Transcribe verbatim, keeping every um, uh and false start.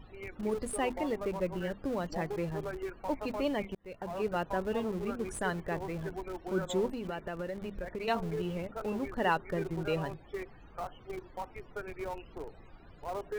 Motorcycle ਅਤੇ ਗੱਡੀਆਂ ਧੂੰਆਂ ਛੱਡਦੇ ਹਨ। ਉਹ ਕਿਤੇ ਨਾ ਕਿਤੇ ਅੱਗੇ ਵਾਤਾਵਰਣ ਨੂੰ ਵੀ ਨੁਕਸਾਨ ਕਰਦੇ ਹਨ। ਉਹ ਜੋ ਵੀ ਵਾਤਾਵਰਣ ਦੀ ਪ੍ਰਕਿਰਿਆ ਹੁੰਦੀ ਹੈ ਉਹਨੂੰ ਖਰਾਬ ਕਰ ਦਿੰਦੇ ਹਨ।